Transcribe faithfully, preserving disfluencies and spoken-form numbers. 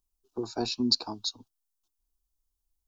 Professions Council.